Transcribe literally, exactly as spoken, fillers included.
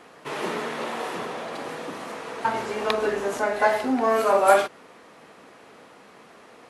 Pedindo autorização, ele está filmando a loja.